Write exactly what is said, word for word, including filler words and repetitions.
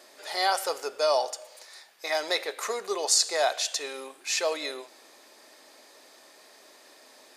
path of the belt and make a crude little sketch to show you